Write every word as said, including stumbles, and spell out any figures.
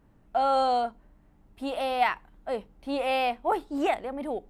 เออ พี เอ อ่ะเอ้ย ที เอ โอ้ยเหี้ยเรียกไม่ถูก